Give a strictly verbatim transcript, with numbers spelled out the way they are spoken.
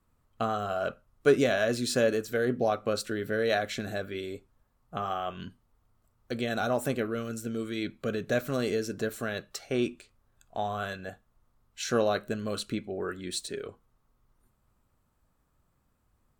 Uh, but yeah, as you said, it's very blockbustery, very action heavy. Um, again, I don't think it ruins the movie, but it definitely is a different take on Sherlock than most people were used to.